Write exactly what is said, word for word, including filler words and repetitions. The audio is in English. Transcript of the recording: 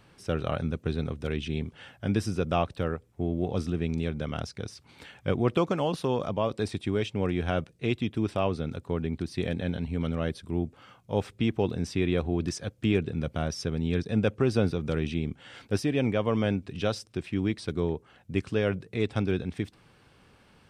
Sisters are in the prison of the regime. And this is a doctor who was living near Damascus. Uh, we're talking also about a situation where you have eighty-two thousand, according to C N N and Human Rights Group, of people in Syria who disappeared in the past seven years in the prisons of the regime. The Syrian government just a few weeks ago declared eight hundred fifty